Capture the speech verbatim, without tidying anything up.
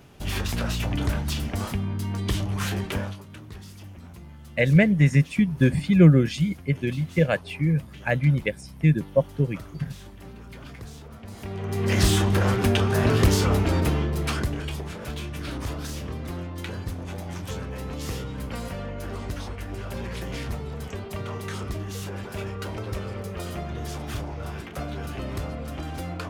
Elle mène des études de philologie et de littérature à l'université de Porto Rico.